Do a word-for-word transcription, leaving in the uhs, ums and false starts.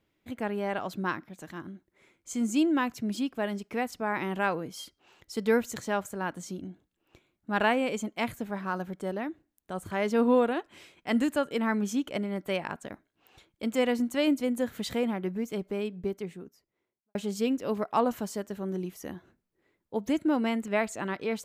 carrière als maker te gaan. Sindsdien maakt ze muziek waarin ze kwetsbaar en rauw is. Ze durft zichzelf te laten zien. Marije is een echte verhalenverteller, dat ga je zo horen, en doet dat in haar muziek en in het theater. In tweeduizend tweeëntwintig verscheen haar debuut-E P Bitterzoet, waar ze zingt over alle facetten van de liefde. Op dit moment werkt ze aan haar eerste